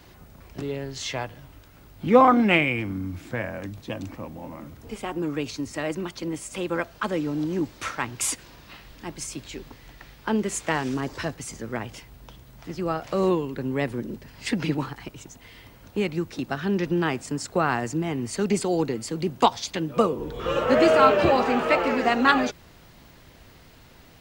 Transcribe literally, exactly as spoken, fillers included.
Lear's shadow. Your name, fair gentlewoman? This admiration, sir, is much in the savor of other your new pranks. I beseech you, understand my purposes aright. As you are old and reverend, should be wise. Here do you keep a hundred knights and squires, men so disordered, so debauched and bold, that this our court, infected with their manners,